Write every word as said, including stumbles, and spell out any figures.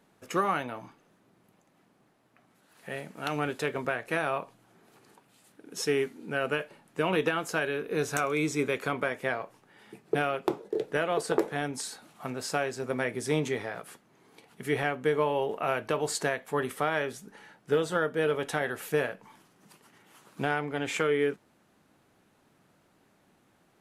drawing them. Okay, I'm going to take them back out. See, now that the only downside is how easy they come back out. Now that also depends on the size of the magazines you have. If you have big old uh, double stack forty-fives, those are a bit of a tighter fit. Now I'm going to show you